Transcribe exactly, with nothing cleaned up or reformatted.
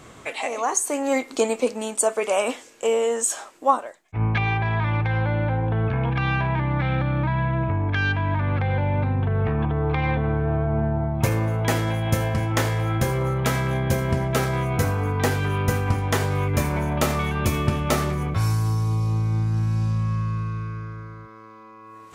Okay, last thing your guinea pig needs every day is water.